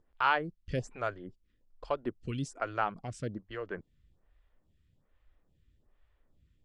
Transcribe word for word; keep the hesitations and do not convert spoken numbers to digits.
I personally caught the police alarm outside the building.